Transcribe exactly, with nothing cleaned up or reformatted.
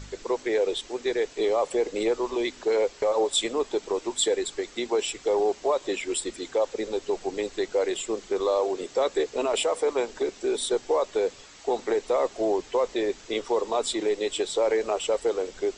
Pe propria răspundere a fermierului că a obținut producția respectivă și că o poate justifica prin documente care sunt la unitate, în așa fel încât să poată completa cu toate informațiile necesare, în așa fel încât